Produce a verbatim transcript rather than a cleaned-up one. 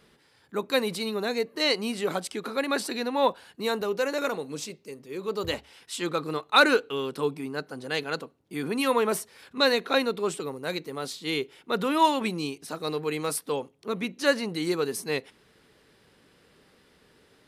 ろっかいのいちイニング投げてにじゅうはちきゅうかかりましたけどもに安打打たれながらも無失点ということで収穫のある投球になったんじゃないかなというふうに思います。まあね甲斐の投手とかも投げてますし、まあ、土曜日に遡りますと、まあ、ピッチャー陣で言えばですね